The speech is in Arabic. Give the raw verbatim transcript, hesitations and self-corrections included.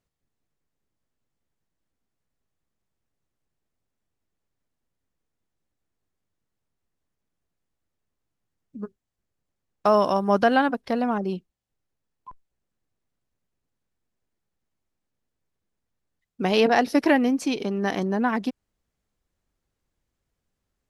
اه اه، ما هو ده اللي انا بتكلم عليه. ما هي بقى الفكره ان انتي ان ان انا عاجبني.